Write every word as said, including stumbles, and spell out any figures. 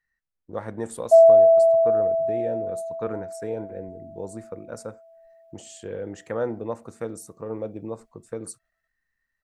الواحد نفسه أصلا يستقر ماديا ويستقر نفسيا، لأن الوظيفة للأسف مش مش كمان بنفقد فيها الاستقرار المادي، بنفقد فيها